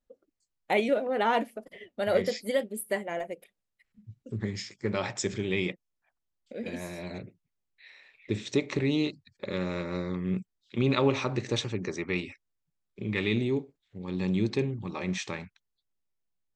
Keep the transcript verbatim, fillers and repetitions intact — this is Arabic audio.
ايوه، ما انا عارفه. ما انا قلت ماشي. ابتدي لك بالسهل على فكره. ماشي كده واحد صفر ليا. ماشي. آه، تفتكري آه مين أول حد اكتشف الجاذبية؟ جاليليو ولا نيوتن ولا أينشتاين؟